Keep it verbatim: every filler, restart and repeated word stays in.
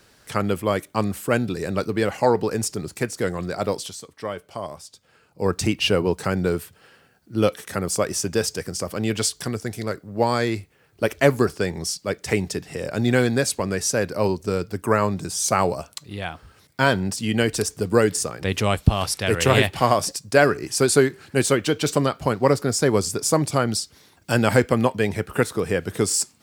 kind of like unfriendly, and like there'll be a horrible incident with kids going on, and the adults just sort of drive past, or a teacher will kind of look kind of slightly sadistic and stuff, and you're just kind of thinking like, why? Like everything's like tainted here. And you know, in this one they said, oh, the the ground is sour. Yeah. And you noticed the road sign. They drive past Derry. They drive yeah. past Derry. So so no, sorry, just, just on that point, what I was going to say was that sometimes, and I hope I'm not being hypocritical here, because